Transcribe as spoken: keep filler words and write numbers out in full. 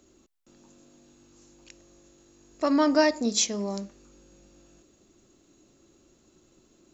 помогать ничего